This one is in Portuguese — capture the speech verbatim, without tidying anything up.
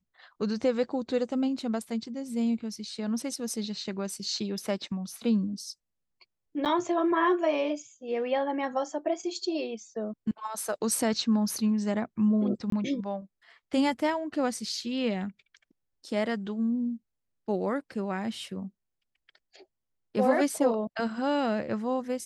O do T V Cultura também tinha bastante desenho que eu assistia. Eu não sei se você já chegou a assistir Os Sete Monstrinhos. Nossa, eu amava esse. Eu ia na minha avó só pra assistir isso. Nossa, Os Sete Monstrinhos era muito, muito bom. Tem até um que eu assistia que era de um porco, eu acho. Eu vou ver se eu. Porco? Aham, eu vou ver